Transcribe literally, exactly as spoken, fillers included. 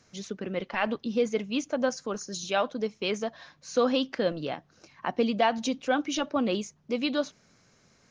de supermercado e reservista das forças de autodefesa Sohei Kamiya, apelidado de Trump japonês devido às